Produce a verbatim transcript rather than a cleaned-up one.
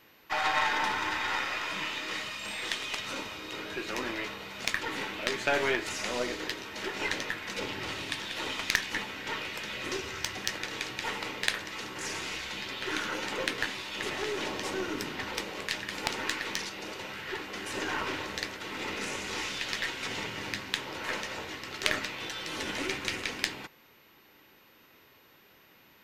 It's owning me. Why are you sideways? I don't like it.